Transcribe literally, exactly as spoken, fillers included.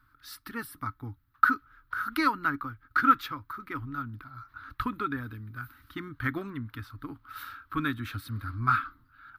스트레스 받고 크, 크게 혼날 걸. 그렇죠. 크게 혼납니다. 돈도 내야 됩니다. 김배공님께서도 보내주셨습니다. 마